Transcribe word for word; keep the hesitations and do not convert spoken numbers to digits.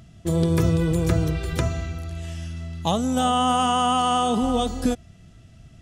अल्लाहु अकबर।